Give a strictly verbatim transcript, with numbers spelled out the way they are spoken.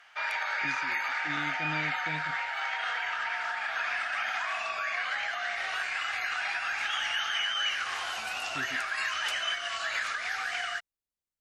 Y, sí, y como, como sí, sí.